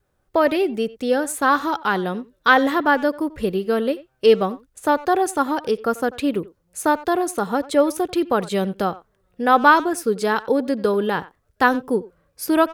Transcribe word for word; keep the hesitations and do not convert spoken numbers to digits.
ପରେ ଦ୍ୱିତୀୟ ଶାହ ଆଲମ ଆହ୍ଲାବାଦକୁ ଫେରିଗଲେ ଏବଂ ସତରଶହ ଏକଷଠି ରୁ ସତରଶହ ଚଉଷଠି ପର୍ଯ୍ୟନ୍ତ ନବାବ ସୁଜା ଉଦ୍ ଦୌଲା ତାଙ୍କୁ ସୁରକ୍ଷା